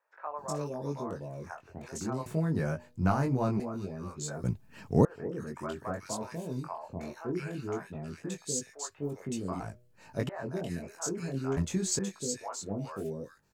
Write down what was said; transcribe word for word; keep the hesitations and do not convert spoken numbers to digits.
Colorado, California nine one one one seven or request by phone call eight hundred nine two six one four two five. Again, that's eight hundred nine two six one four